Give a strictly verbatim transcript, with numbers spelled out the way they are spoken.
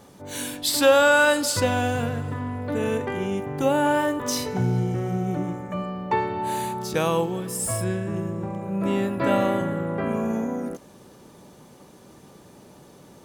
深深的一段情，叫我思念到